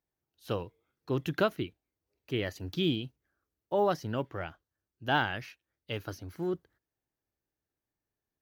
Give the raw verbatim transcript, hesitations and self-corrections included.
So, go to coffee. K as in key, O as in opera, dash, F as in food,